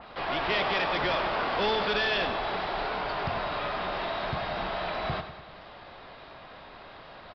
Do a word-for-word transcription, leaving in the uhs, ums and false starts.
He can't get it to go. Pulls it in.